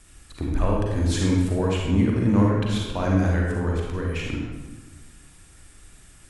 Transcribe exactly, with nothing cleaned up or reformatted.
is compelled to consume force merely in order to supply matter for respiration.